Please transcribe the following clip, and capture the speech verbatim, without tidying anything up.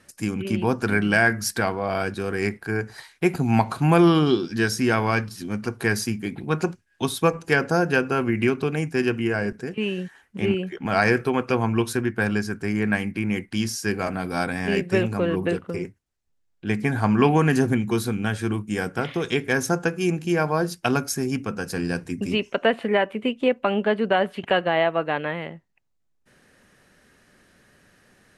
थी उनकी, जी बहुत जी। रिलैक्स्ड आवाज, और एक एक मखमल जैसी आवाज, मतलब कैसी, मतलब उस वक्त क्या था, ज्यादा वीडियो तो नहीं थे जब ये आए थे। जी जी इन आए तो मतलब हम लोग से भी पहले से थे, ये नाइनटीन एटीज़ से गाना गा रहे हैं जी, आई थिंक, हम बिल्कुल लोग जब थे। बिल्कुल। लेकिन हम लोगों ने जब इनको सुनना शुरू किया था तो एक ऐसा था कि इनकी आवाज अलग से ही पता चल जाती थी। जी, पता चल जाती थी कि ये पंकज उधास जी का गाया हुआ गाना है।